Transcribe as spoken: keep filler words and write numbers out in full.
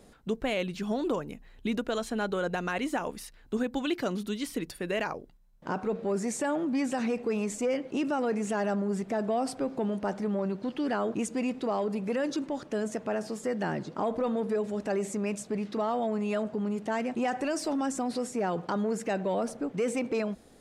do P L de Rondônia, lido pela senadora Damares Alves, do Republicanos do Distrito Federal. A proposição visa reconhecer e valorizar a música gospel como um patrimônio cultural e espiritual de grande importância para a sociedade. Ao promover o fortalecimento espiritual, a união comunitária e a transformação social, a música gospel desempenha um